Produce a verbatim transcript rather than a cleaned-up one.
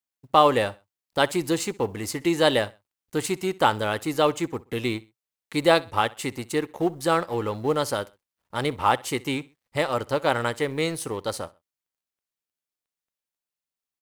पावल्या ताची जशी पब्लिसिटी जाल्या तशी ती तांदळाची जावची पडटली कित्याक भात शेतीचेर खूब जाण अवलंबून आसात आनी भात शेती हें अर्थकारणाचें मेन स्रोत आसा.